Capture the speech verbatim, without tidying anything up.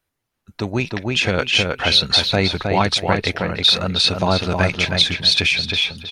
The weak, the weak church, church presence favoured widespread ignorance and the survival of ancient superstition.